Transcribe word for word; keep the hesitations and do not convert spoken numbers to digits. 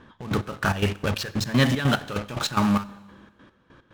untuk terkait website, misalnya dia nggak cocok sama